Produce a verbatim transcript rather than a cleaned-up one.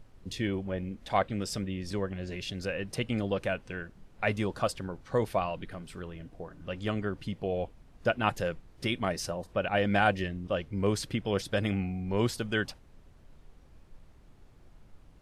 to when talking with some of these organizations, uh, taking a look at their ideal customer profile becomes really important. Like younger people, that, not to date myself, but I imagine like most people are spending most of their time